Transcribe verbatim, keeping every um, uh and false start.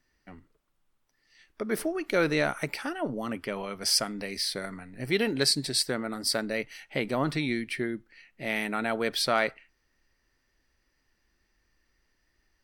But before we go there, I kind of want to go over Sunday's sermon. If you didn't listen to sermon on Sunday, hey, go onto YouTube and on our website.